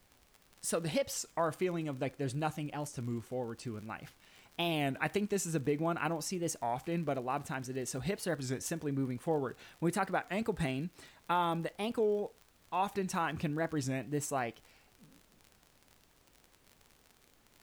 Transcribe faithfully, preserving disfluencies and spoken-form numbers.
So the hips are a feeling of like there's nothing else to move forward to in life. And I think this is a big one. I don't see this often, but a lot of times it is. So hips represent simply moving forward. When we talk about ankle pain, um, the ankle oftentimes can represent this like